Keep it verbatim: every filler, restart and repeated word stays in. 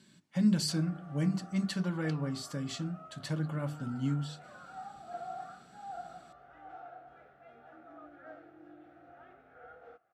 Henderson went into the railway station to telegraph the news.